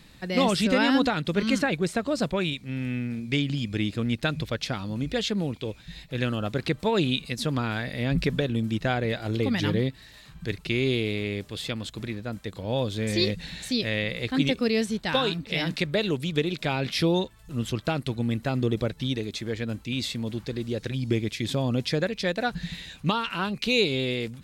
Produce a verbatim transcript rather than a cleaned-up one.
Adesso, no, ci teniamo eh? tanto perché mm. sai, questa cosa poi mh, dei libri che ogni tanto facciamo mi piace molto, Eleonora, perché poi insomma è anche bello invitare a leggere, no? Perché possiamo scoprire tante cose, sì, sì, eh, e tante quindi, curiosità. Poi anche. È anche bello vivere il calcio non soltanto commentando le partite, che ci piace tantissimo, tutte le diatribe che ci sono, eccetera eccetera, ma anche